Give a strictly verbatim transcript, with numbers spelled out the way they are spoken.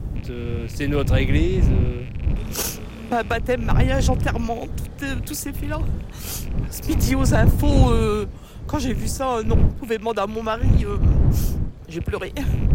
Euh, c'est notre église. Euh... Bah, baptême, mariage, enterrement, tout, euh, tous ces faits-là. Ce midi aux infos, euh, quand j'ai vu ça, euh, non, on pouvait demander à mon mari, euh, j'ai pleuré.